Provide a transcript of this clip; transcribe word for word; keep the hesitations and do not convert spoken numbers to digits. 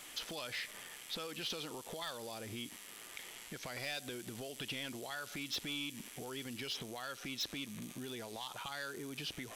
It's flush, so it just doesn't require a lot of heat. If I had the, the voltage and wire feed speed, or even just the wire feed speed really a lot higher, it would just be